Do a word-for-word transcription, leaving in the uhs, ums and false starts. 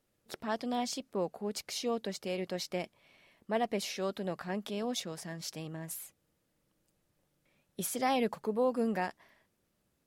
パートナーシップを構築しようとしているとして、マラペ首相との関係を称賛しています。イスラエル国防軍が